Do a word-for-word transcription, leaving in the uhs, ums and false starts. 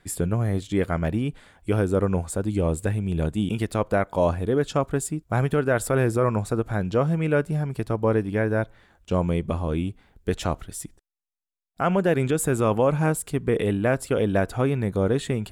بیست و نه هجری قمری یا هزار و نهصد و یازده میلادی این کتاب در قاهره به چاپ رسید و همینطور در سال هزار و نهصد و پنجاه میلادی همین کتاب بار دیگر در جامعه بهایی به چاپ رسید. اما در اینجا سزاوار هست که به علت یا علتهای نگارش این